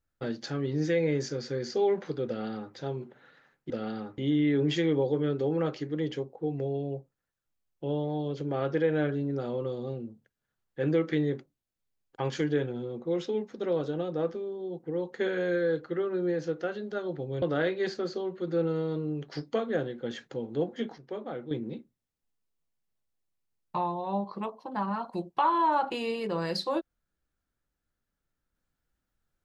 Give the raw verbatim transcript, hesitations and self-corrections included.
아, 참 인생에 있어서의 소울푸드다. 참, 다. 이 음식을 먹으면 너무나 기분이 좋고, 뭐, 어, 좀 아드레날린이 나오는 엔돌핀이 방출되는 그걸 소울푸드라고 하잖아. 나도 그렇게 그런 의미에서 따진다고 보면 나에게 있어 소울푸드는 국밥이 아닐까 싶어. 너 혹시 국밥 알고 있니? 어, 그렇구나. 국밥이 너의 소울